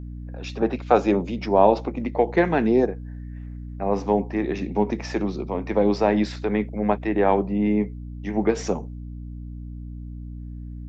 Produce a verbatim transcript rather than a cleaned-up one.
a gente vai ter que fazer um vídeo aulas, porque de qualquer maneira elas vão ter, vão ter que ser, a gente vai usar isso também como material de divulgação.